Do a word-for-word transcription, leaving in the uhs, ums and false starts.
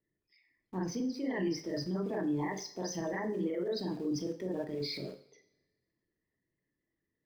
Els cinc finalistes no premiats percebran mil euros en concepte de queixot.